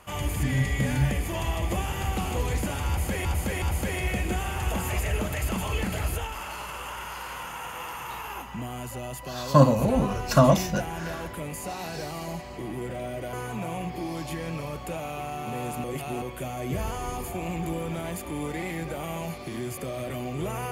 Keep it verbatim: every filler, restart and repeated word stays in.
Oh, nossa. Não pude notar, mesmo eu cair a fundo na escuridão, estarão lá.